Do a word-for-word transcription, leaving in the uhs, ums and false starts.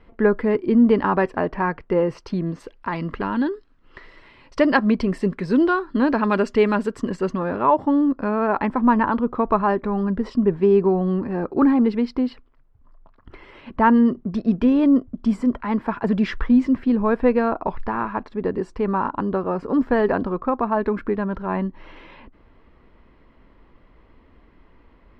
Blöcke in den Arbeitsalltag des Teams einplanen. Stand-up-Meetings sind gesünder, ne? Da haben wir das Thema Sitzen ist das neue Rauchen, äh, einfach mal eine andere Körperhaltung, ein bisschen Bewegung, äh, unheimlich wichtig. Dann die Ideen, die sind einfach, also die sprießen viel häufiger, auch da hat wieder das Thema anderes Umfeld, andere Körperhaltung spielt da mit rein.